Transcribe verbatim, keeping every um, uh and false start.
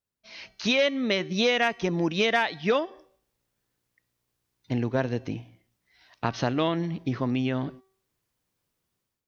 ¿quién me diera que muriera yo en lugar de ti? Absalón, hijo mío,